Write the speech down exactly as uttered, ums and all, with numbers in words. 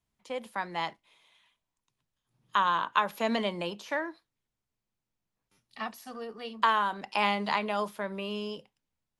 from that, uh, our feminine nature. Absolutely. Um, and I know for me,